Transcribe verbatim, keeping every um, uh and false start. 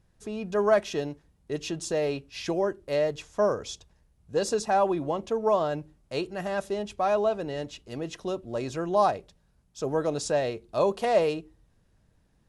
feed direction, it should say short edge first. This is how we want to run eight and a half inch by eleven inch image clip laser light. So we're going to say, okay,